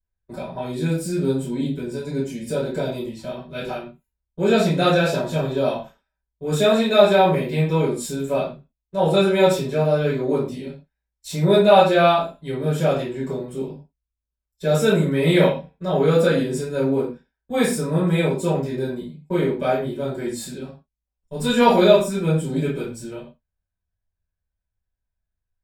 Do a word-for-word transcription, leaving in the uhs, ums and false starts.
好，也就是资本主义本身这个举债的概念底下来谈。我想请大家想象一下，我相信大家每天都有吃饭，那我在这边要请教大家一个问题了，请问大家有没有下田去工作？假设你没有，那我要再延伸再问，为什么没有种田的你会有白米饭可以吃啊？哦，这就要回到资本主义的本质了。